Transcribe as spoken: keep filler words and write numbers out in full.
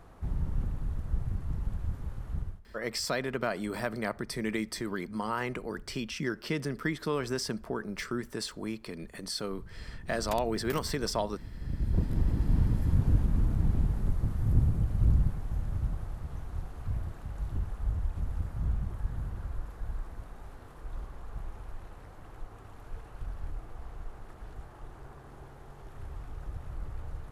We're excited about you having the opportunity to remind or teach your kids and preschoolers this important truth this week. And, and so, as always, we don't see this all the